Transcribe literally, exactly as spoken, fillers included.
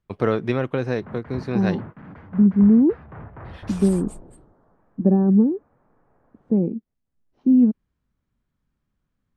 Pero dime cuáles hay, cuáles canciones hay. A. Vishnu. B. Brahma. C. Shiva.